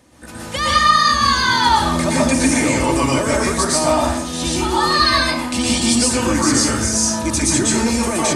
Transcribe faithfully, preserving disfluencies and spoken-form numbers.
Come to video for the very first time. Keys Delivery Service. It's a journey of friendship.